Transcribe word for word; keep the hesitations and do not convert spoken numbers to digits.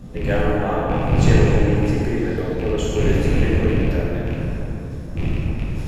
e Carlo Baba facevano inizi per il raddoppio alla sua elezione come interne.